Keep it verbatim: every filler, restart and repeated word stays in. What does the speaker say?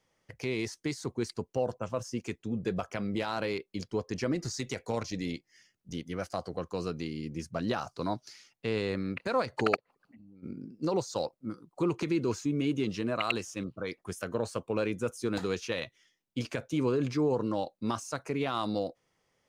Perché spesso questo porta a far sì che tu debba cambiare il tuo atteggiamento se ti accorgi di, di, di aver fatto qualcosa di, di sbagliato, no? Ehm, però ecco, non lo so, quello che vedo sui media in generale è sempre questa grossa polarizzazione dove c'è il cattivo del giorno, massacriamo